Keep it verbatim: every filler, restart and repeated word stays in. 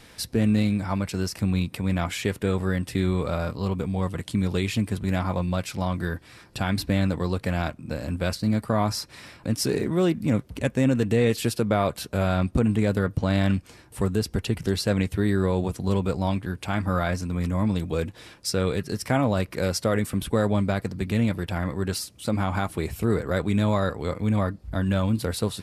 spending? How much of this can we can we now shift over into uh, a little bit more of an accumulation because we now have a much longer time span that we're looking at the investing across? And so it really, you know, at the end of the day, it's just about um, putting together a plan for this particular seventy-three-year-old with a little bit longer time horizon than we normally would. So it's it's kind of like uh, starting from square one back at the beginning of retirement. We're just somehow halfway through it, right? We know our we know our our knowns, our social